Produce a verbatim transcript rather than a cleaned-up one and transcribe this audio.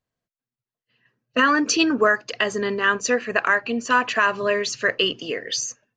Valentine worked as an announcer for the Arkansas Travelers for eight years.